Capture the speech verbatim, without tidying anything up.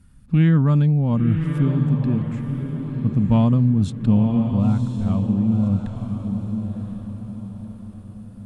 Clear running water filled the ditch, but the bottom was dull black powdery mud.